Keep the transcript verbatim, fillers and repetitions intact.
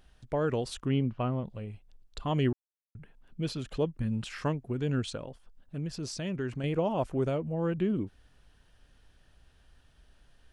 Bartle screamed violently. Tommy roared. Missus Clubman shrunk within herself, and Missus Sanders made off without more ado.